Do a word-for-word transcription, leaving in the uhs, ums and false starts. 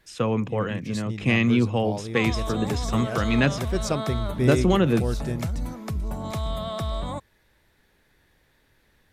so important, you, you know, can you hold space for the discomfort? I mean, that's if it's something big, that's one of the important